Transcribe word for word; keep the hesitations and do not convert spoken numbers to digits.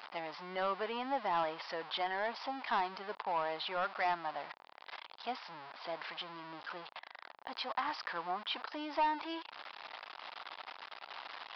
There is nobody in the valley so generous and kind to the poor as your grandmother." "Yes'm," said Virginia meekly. "But you'll ask her, won't you please, Auntie?"